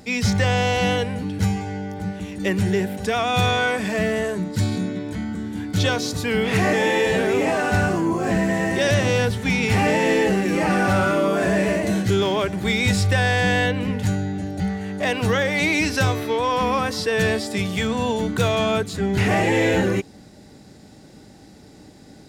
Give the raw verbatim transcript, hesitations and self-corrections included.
We stand and lift our hands just to hail Yahweh. Yes, we hail Yahweh. Lord, we stand and raise our voices to you, God, to hail.